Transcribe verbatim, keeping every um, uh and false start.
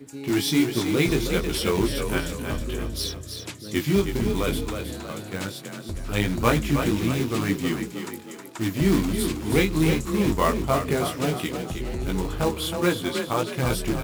To receive the latest episodes and updates. If you have been blessed by this podcast, I invite you to leave a review. Reviews greatly improve our podcast ranking and will help spread this podcast to